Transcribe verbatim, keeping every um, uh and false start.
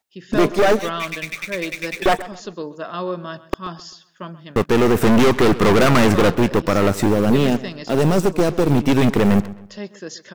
He fell to the ground and prayed that if possible the hour might pass from him. Sotelo defendió que el programa es gratuito para la ciudadanía, además de que ha permitido incrementar